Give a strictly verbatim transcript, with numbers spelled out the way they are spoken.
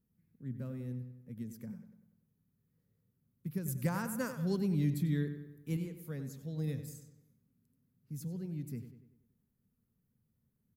rebellion against God. Because God's not holding you to your idiot friend's holiness. He's holding you to